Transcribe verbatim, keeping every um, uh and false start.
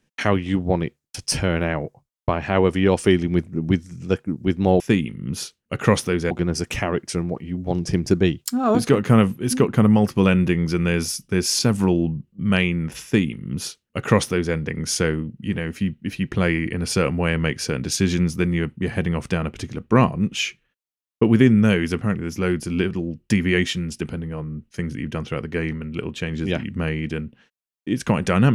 how you want it to turn out by however you're feeling with with the with more themes across those Morgan as a character and what you want him to be. Oh, okay. It's got kind of it's got kind of multiple endings, and there's there's several main themes across those endings. So, you know, if you if you play in a certain way and make certain decisions, then you're you're heading off down a particular branch. But within those, apparently there's loads of little deviations depending on things that you've done throughout the game and little changes yeah. that you've made, and it's quite dynamic.